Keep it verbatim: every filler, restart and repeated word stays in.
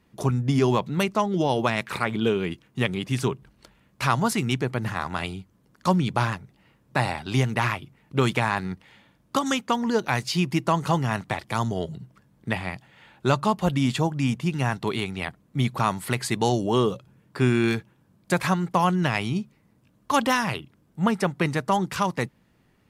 คนเดียวแบบไม่ต้องวอแวร์ใครเลยอย่างนี้ที่สุดถามว่าสิ่งนี้เป็นปัญหาไหมก็มีบ้างแต่เลี่ยงได้โดยการก็ไม่ต้องเลือกอาชีพที่ต้องเข้างาน แปดเก้า โมงนะฮะแล้วก็พอดีโชคดีที่งานตัวเองเนี่ยมีความ flexible เวอร์คือจะทำตอนไหนก็ได้ไม่จำเป็นจะต้องเข้าแต่